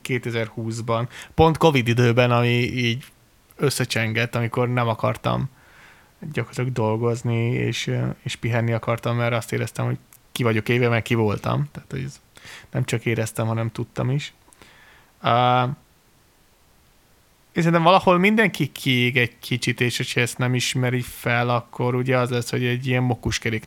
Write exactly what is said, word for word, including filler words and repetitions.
kétezer-húszban. Pont Covid időben, ami így összecsengett, amikor nem akartam gyakorlatilag dolgozni, és, és pihenni akartam, mert azt éreztem, hogy ki vagyok éve, mert ki voltam. Tehát, hogy nem csak éreztem, hanem tudtam is. Uh, és szerintem valahol mindenki kiég egy kicsit, és hogyha ezt nem ismeri fel, akkor ugye az lesz, hogy egy ilyen mokuskerék